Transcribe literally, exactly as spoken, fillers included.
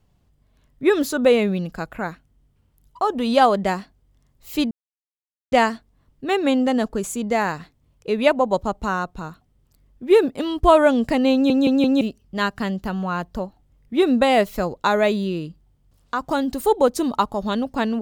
Wiem so bɛyɛ win kakra. Odu yaw da, fi da, memenda na kwasi da, ewia bɔbɔ papaapa. Wiem mpo renka na nyinyinyi na akantam atɔ. Wiem bɛyɛ fɛw ara yie. Akwantufo botum akɔhwano kwan